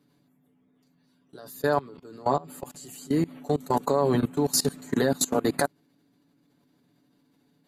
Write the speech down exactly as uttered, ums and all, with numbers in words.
La ferme Benoît, fortifiée, compte encore une tour circulaire sur les quatre.